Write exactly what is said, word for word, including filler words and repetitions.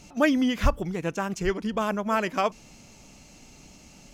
ไม่มีครับผมอยากจะจ้างเชฟมาที่บ้านมากๆเลยครับ